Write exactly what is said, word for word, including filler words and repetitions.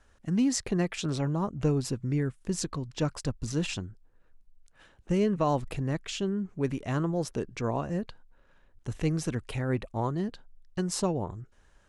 And these connections are not those of mere physical juxtaposition. They involve connection with the animals that draw it, the things that are carried on it, and so on.